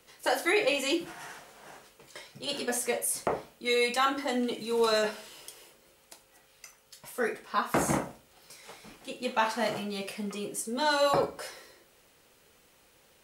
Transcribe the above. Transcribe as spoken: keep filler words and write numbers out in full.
So it's very easy. You get your biscuits, you dump in your fruit puffs, get your butter and your condensed milk,